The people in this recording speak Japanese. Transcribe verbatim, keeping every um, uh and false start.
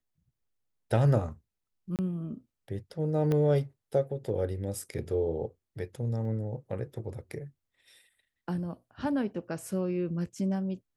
ダナン。うん。ベトナムは行ったことありますけど、ベトナムの、あれどこだっけ？あの、ハノイとかそういう街並み